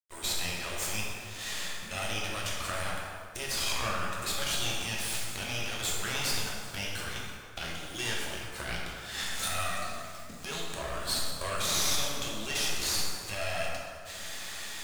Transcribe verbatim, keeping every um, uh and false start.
staying healthy, not eat a bunch of crap. It's hard, especially if, I mean, I was raised in a bakery. I live like crap. Uh, Built Bars are so delicious that